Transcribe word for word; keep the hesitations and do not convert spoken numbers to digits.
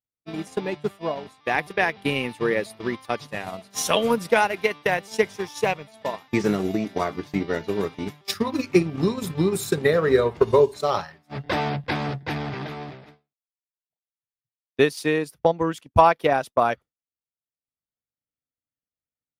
He needs to make the throws. Back-to-back games where he has three touchdowns. Someone's got to get that six or seven spot. He's an elite wide receiver as a rookie. Truly a lose-lose scenario for both sides. This is the Bumble Brewski Podcast by